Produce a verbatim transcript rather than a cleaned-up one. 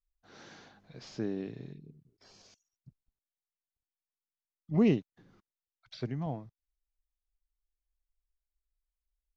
C'est... Oui, absolument.